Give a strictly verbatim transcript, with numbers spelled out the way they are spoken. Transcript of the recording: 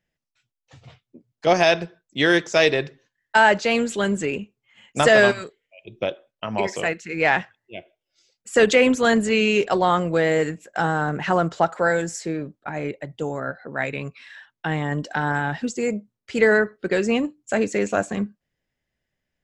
Go ahead. You're excited. Uh, James Lindsay. Not so, that I'm excited, but I'm also excited too. Yeah. Yeah. So James Lindsay, along with um, Helen Pluckrose, who I adore her writing, and uh, who's the Peter Boghossian? Is that how you say his last name?